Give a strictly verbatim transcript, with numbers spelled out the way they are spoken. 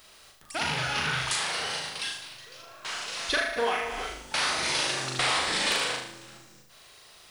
Checkpoint.